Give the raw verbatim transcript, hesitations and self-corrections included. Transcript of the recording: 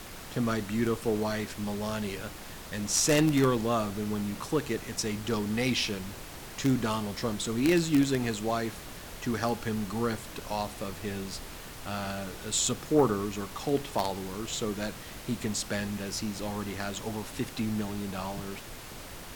to my beautiful wife, Melania, and send your love. And when you click it, it's a donation to Donald Trump. So he is using his wife to help him grift off of his uh, supporters or cult followers so that he can spend, as he's already has, over fifty million dollars